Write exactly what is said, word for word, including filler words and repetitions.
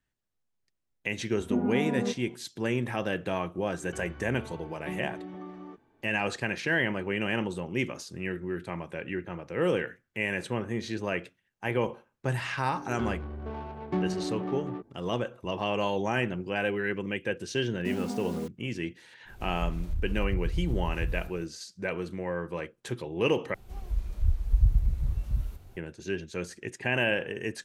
And she goes, the way that she explained how that dog was, that's identical to what I had. And I was kind of sharing. I'm like, well, you know, animals don't leave us. And you're, we were talking about that. You were talking about that earlier. And it's one of the things she's like, I go, but how? And I'm like, this is so cool. I love it. I love how it all aligned. I'm glad that we were able to make that decision, that even though it still wasn't easy. Um, but knowing what he wanted, that was, that was more of like, took a little pressure in that decision. So it's, it's kind of, it's